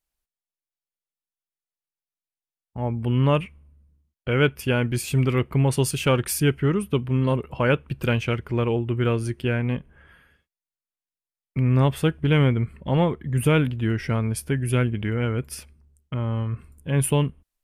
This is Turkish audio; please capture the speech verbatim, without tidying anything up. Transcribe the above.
Abi bunlar, evet yani biz şimdi rakı masası şarkısı yapıyoruz da bunlar hayat bitiren şarkılar oldu birazcık yani. Ne yapsak bilemedim. Ama güzel gidiyor şu an liste. Güzel gidiyor, evet. Ee, En son